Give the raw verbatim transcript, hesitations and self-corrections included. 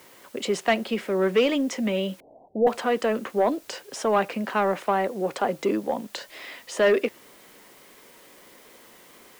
which is thank you for revealing to me what I don't want so I can clarify what I do want. So if